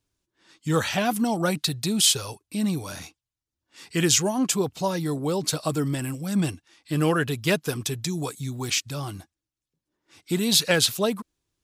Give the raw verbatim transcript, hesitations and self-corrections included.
You have no right to do so anyway. It is wrong to apply your will to other men and women in order to get them to do what you wish done. It is as flagrant